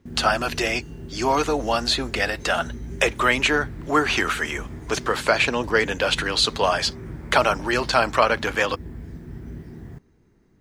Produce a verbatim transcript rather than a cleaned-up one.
Time of day, you're the ones who get it done. At Grainger, we're here for you with professional-grade industrial supplies. Count on real-time product availability.